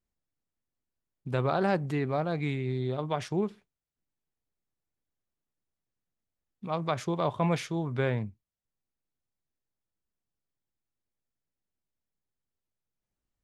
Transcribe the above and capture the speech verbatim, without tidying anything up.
ده بقالها قد ايه؟ بقالها جي اربع شهور. اربع شهور او خمس شهور باين.